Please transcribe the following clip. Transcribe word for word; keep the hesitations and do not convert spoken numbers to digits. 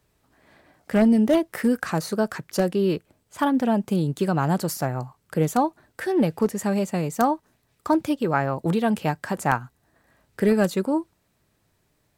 그랬는데 그 가수가 갑자기 사람들한테 인기가 많아졌어요. 그래서 큰 레코드사 회사에서 컨택이 와요. 우리랑 계약하자. 그래가지고